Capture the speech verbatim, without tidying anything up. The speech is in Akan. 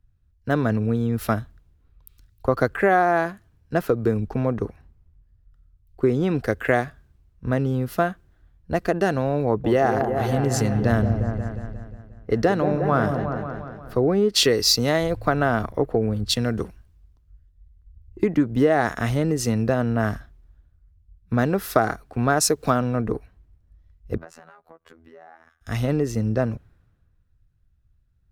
na ma no wo nyimfa. Kɔ kakra na fa benkum do. Kɔ enyim kakra, ma ne nyimfa na kada ne ho wɔ bea a ɔhene dzi dan. Eda ne ho a, fa w'enyi kyerɛ suae kwan a ɔkɔ wɔnkyi no do. Idu bea a ahene dzi dan no a, ma no fa Kumase kwan no do. Ebɛsan akɔto bea a ahene dzi dan no.